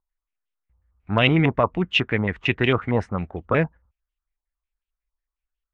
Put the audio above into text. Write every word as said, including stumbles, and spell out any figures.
Моими попутчиками в четырехместном купе